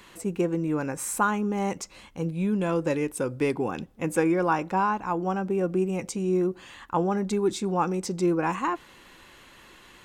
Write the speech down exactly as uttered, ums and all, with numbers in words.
He's given you an assignment and you know that it's a big one. And so you're like, God, I want to be obedient to you. I want to do what you want me to do, but I have